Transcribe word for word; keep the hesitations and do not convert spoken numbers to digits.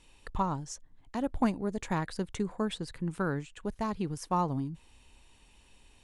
Pause. At a point where the tracks of two horses converged with that he was following.